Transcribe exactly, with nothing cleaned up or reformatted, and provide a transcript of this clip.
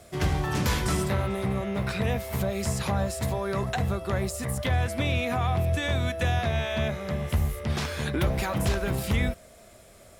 Standing on the cliff face, highest for you'll ever grace. It scares me half to death. Look out to the future.